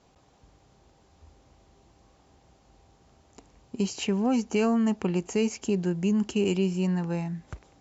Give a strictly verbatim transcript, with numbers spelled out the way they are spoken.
из чего сделаны полицейские дубинки резиновые